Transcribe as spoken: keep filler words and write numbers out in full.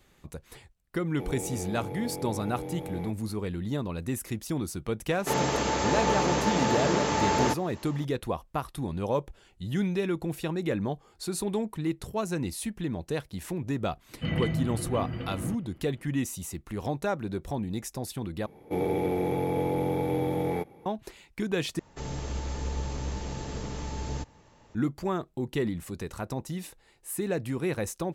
Comme le précise l'Argus dans un article dont vous aurez le lien dans la description de ce podcast, la garantie légale des deux ans est obligatoire partout en Europe. Hyundai le confirme également, ce sont donc les trois années supplémentaires qui font débat. Quoi qu'il en soit, à vous de calculer si c'est plus rentable de prendre une extension de garantie que d'acheter. Le point auquel il faut être attentif, c'est la durée restante